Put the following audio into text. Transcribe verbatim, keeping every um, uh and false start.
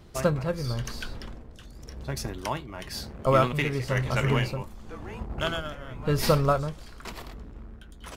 Stunned heavy mags. Don't say light mags. Oh well, I'll give you some. I'll give you some. No, no, no, no. There's some light mags.